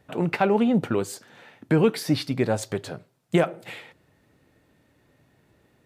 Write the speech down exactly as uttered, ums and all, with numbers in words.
und Kalorienplus. Berücksichtige das bitte. Ja.